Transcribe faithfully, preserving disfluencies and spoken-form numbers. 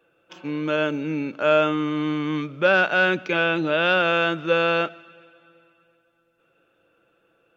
من أنبأك هذا